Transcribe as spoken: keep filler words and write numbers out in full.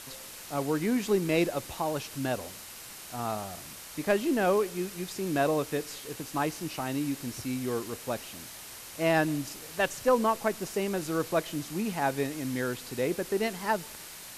uh, were usually made of polished metal. Uh, because, you know, you, you've seen metal, if it's, if it's nice and shiny, you can see your reflection. And that's still not quite the same as the reflections we have in, in mirrors today, but they didn't have